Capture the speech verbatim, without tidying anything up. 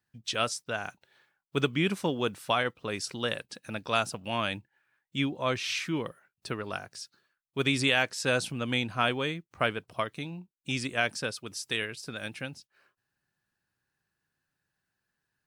just that. With a beautiful wood fireplace lit and a glass of wine, you are sure to relax. With easy access from the main highway, private parking, easy access with stairs to the entrance,